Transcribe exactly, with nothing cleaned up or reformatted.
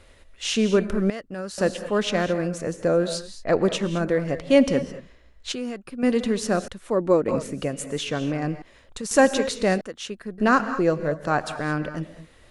She would permit no such foreshadowings as those at which her mother had hinted. She had committed herself to forebodings against this young man to such extent that she could not wheel her thoughts round and